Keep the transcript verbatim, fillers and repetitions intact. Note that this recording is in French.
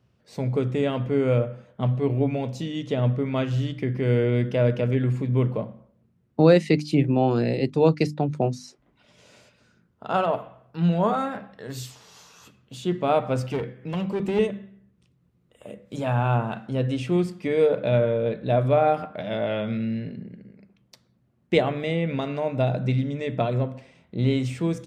Son côté un peu, euh, un peu romantique et un peu magique que, qu'a- qu'avait le football, quoi. Ouais, effectivement. Et et toi, qu'est-ce que t'en penses? Alors, moi, je je sais pas, parce que d'un côté, il y a, il y a des choses que euh, la V A R euh, permet maintenant d'a- d'éliminer. Par exemple, les choses